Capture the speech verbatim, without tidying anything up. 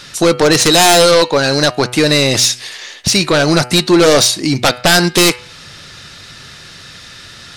fue por ese lado, con algunas cuestiones, sí, con algunos títulos impactantes.